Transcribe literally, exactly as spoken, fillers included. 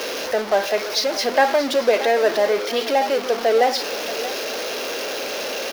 એકદમ પરફેક્ટ છે. છતાં પણ જો બેટર વધારે થીક લાગે તો પહેલાં જ